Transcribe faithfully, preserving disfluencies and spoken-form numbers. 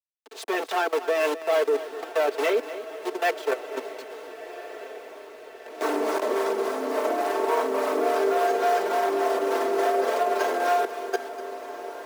Spend time with band prior to two thousand eight. Here's an excerpt.